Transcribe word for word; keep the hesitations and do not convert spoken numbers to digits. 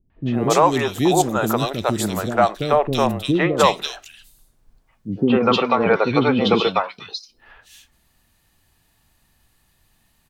Mrowiec, główny ekonomista firmy Grant Thornton. Dzień dobry. Dzień dobry panie redaktorze, dzień dobry państwu.